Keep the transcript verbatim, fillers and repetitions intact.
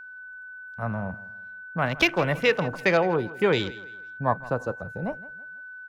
あの、まあね、結構ね、生徒も癖が多い、強い、まあ、子たちだったんですよね。